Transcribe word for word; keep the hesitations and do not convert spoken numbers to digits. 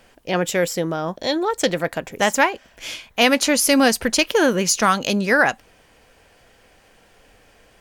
amateur sumo in lots of different countries. That's right. Amateur sumo is particularly strong in Europe.